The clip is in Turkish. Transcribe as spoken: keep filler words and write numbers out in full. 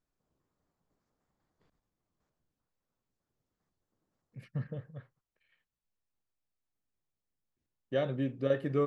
Yani bir belki